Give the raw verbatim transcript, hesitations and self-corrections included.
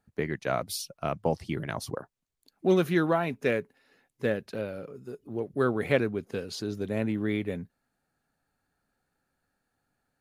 bigger jobs, uh, both here and elsewhere. Well, if you're right that that uh, the, where we're headed with this is that Andy Reid and